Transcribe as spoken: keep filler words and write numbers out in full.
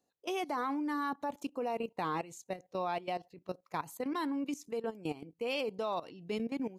ed ha una particolarità rispetto agli altri podcaster, ma non vi svelo niente e do il benvenuto